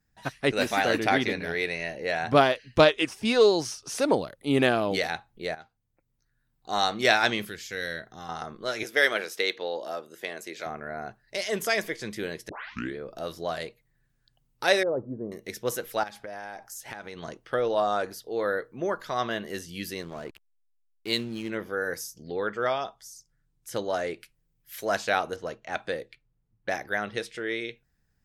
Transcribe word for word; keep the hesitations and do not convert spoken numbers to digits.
I, I finally talked you into that. reading it. Yeah. But, but it feels similar, you know? Yeah. Yeah. Um, yeah, I mean, for sure. Um, like it's very much a staple of the fantasy genre and, and science fiction to an extent of like either like using explicit flashbacks, having like prologues, or more common is using like in-universe lore drops to like flesh out this like epic background history